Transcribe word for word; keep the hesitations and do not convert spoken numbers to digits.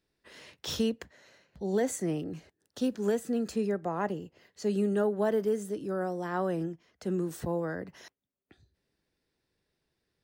Keep listening. Keep listening to your body so you know what it is that you're allowing to move forward.